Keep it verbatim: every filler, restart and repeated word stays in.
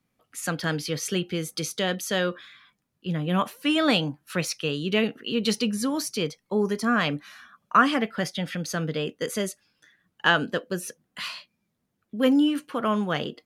sometimes your sleep is disturbed. So, you know, you're not feeling frisky. You don't, you're just exhausted all the time. I had a question from somebody that says um, that was, when you've put on weight,